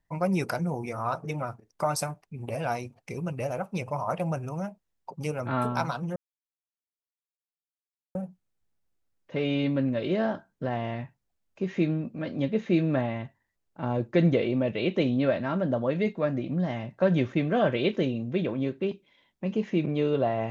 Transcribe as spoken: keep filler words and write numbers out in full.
Không có nhiều cảnh hù dọa nhưng mà coi xong mình để lại kiểu mình để lại rất nhiều câu hỏi trong mình luôn á, cũng như là một chút ám Ờ, ảnh nữa. thì mình nghĩ á, là cái phim những cái phim mà ờ, kinh dị mà rẻ tiền như vậy nói, mình đồng ý với quan điểm là có nhiều phim rất là rẻ tiền, ví dụ như cái mấy cái phim như là